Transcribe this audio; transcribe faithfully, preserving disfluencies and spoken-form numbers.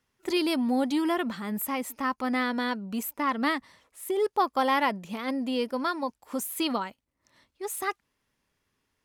मिस्त्रीले मोड्युलर भान्सा स्थापनामा विस्तारमा शिल्पकला र ध्यान दिएकोमा म खुसी भएँ। यो साँच्चै अद्भुत छ!